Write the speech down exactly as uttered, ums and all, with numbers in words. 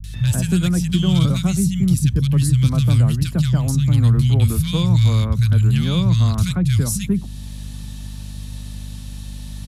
Bah, c'est un accident euh, rarissime qui s'est produit ce matin vers huit heures quarante-cinq dans le bourg de Fort, euh, près de Niort. Un tracteur s'est